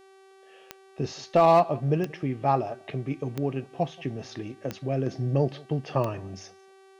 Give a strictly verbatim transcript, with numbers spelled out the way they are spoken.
The Star of Military Valor can be awarded posthumously as well as multiple times.